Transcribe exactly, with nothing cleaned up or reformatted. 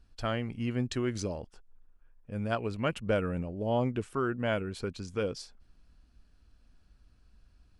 time even to exult. And that was much better in a long-deferred matter such as this.